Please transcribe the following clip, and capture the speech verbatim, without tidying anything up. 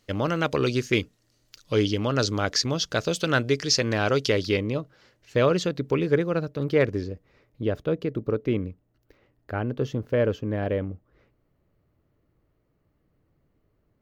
ηγεμόνα να απολογηθεί. Ο ηγεμόνας Μάξιμος, καθώς τον αντίκρισε νεαρό και αγένειο, θεώρησε ότι πολύ γρήγορα θα τον κέρδιζε. Γι' αυτό και του προτείνει: «Κάνε το συμφέρον σου, νεαρέ μου.